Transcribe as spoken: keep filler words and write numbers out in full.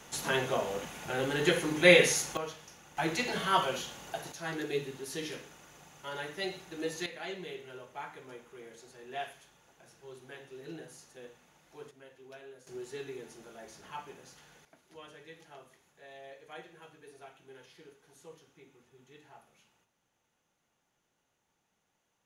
thank God, and I'm in a different place, but I didn't have it at the time I made the decision. And I think the mistake I made when I look back at my career since I left, I suppose, mental illness to go into mental wellness and resilience and the likes and happiness, was I didn't have, uh, if I didn't have the business acumen, I should have consulted people who did have it.